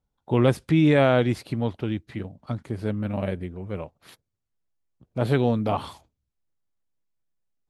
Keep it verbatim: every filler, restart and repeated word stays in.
Con la spia rischi molto di più, anche se è meno etico, però. La seconda,